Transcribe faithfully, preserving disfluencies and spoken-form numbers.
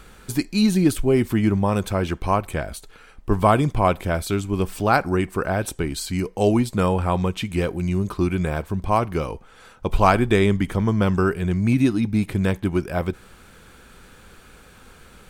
is the easiest way for you to monetize your podcast, providing podcasters with a flat rate for ad space so you always know how much you get when you include an ad from Podgo. Apply today and become a member and immediately be connected with advertisers.